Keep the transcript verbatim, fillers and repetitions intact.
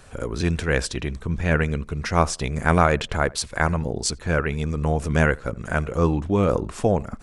uh, was interested in comparing and contrasting allied types of animals occurring in the North American and Old World fauna.